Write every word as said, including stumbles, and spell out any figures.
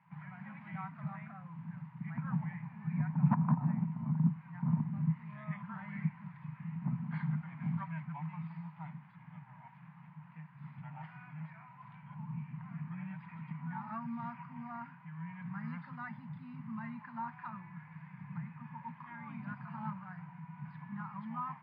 Mai ka la kau, mai ka ho'okui a ka halawai. Na au